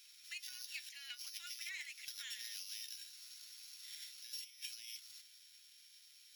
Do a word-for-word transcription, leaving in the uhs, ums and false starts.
ไม่ต้องเก็บเธอขอโทษไม่ได้อะไรขึ้นมา